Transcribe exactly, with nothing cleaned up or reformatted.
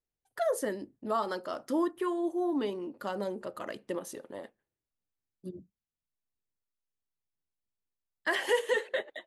新幹線はなんか東京方面かなんかから行ってますよね。うん。